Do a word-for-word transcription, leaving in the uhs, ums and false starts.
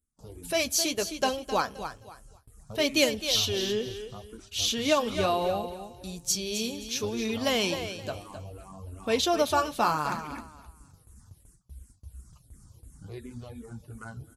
废弃的灯管、废电池、食用油以及厨余类等。回收的方法